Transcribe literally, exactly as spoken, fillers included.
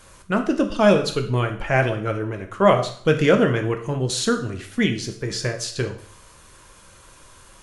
Not that the pilots would mind paddling other men across, but the other men would almost certainly freeze if they sat still.